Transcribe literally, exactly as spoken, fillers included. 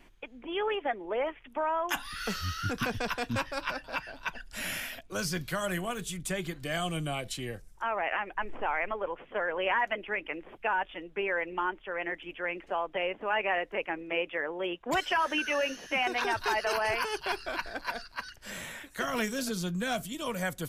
Do you even lift, bro? Listen, Carly, why don't you take it down a notch here? All right, I'm I'm sorry. I'm a little surly. I've been drinking scotch and beer and Monster Energy drinks all day, so I got to take a major leak, which I'll be doing standing up, by the way. Carly, this is enough. You don't have to